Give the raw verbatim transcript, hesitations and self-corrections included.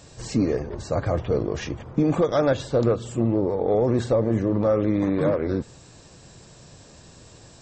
მცირე საქართველოში. იმ ქვეყანაში, სადაც სულ ორი სამი ჟურნალი არის